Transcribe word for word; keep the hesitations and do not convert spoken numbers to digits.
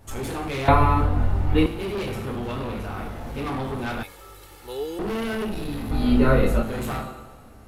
佢想諗嘅啊，你呢啲其實佢冇講到其實係點解冇半價嚟？冇咩意義㗎，其實對實。